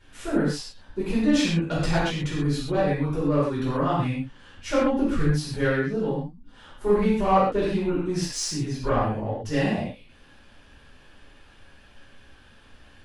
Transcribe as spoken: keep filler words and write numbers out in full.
First, the condition attaching to his wedding with the lovely Dorani troubled the prince very little, for he thought that he would at least see his bride all day.